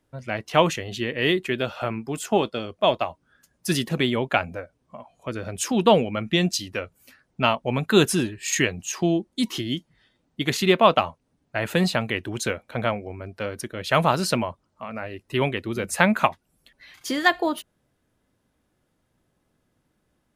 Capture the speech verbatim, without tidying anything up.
来挑选一些诶觉得很不错的报道，自己特别有感的或者很触动我们编辑的，那我们各自选出一题一个系列报道来分享给读者，看看我们的这个想法是什么啊，那也提供给读者参考。其实在过去